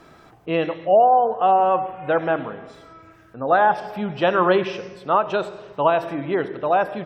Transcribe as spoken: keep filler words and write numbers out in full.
in all of their memories. In the last few generations, not just the last few years, but the last few